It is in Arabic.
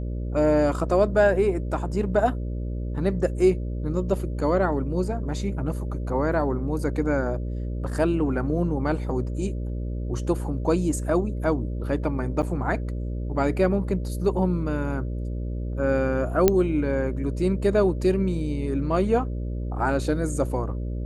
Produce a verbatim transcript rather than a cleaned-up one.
آه خطوات بقى ايه التحضير بقى. هنبدأ ايه ننضف الكوارع والموزة. ماشي، هنفك الكوارع والموزة كده بخل وليمون وملح ودقيق، واشطفهم كويس قوي قوي لغاية اما ينضفوا معاك. وبعد كده ممكن تسلقهم آه آه اول آه، جلوتين كده، وترمي المية علشان الزفارة.